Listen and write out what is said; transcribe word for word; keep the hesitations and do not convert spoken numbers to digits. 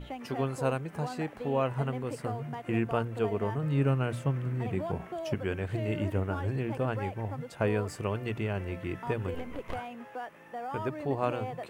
죽은 사람이 다시 부활하는 것은 일반적으로는 일어날 수 없는 일이고 주변에 흔히 일어나는 일도 아니고 자연스러운 일이 아니기 때문입니다. 그런데 부활은